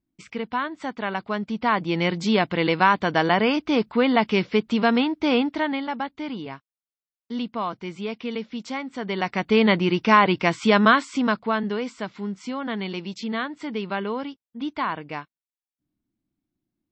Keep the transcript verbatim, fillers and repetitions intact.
Discrepanza tra la quantità di energia prelevata dalla rete e quella che effettivamente entra nella batteria. L'ipotesi è che l'efficienza della catena di ricarica sia massima quando essa funziona nelle vicinanze dei valori di targa.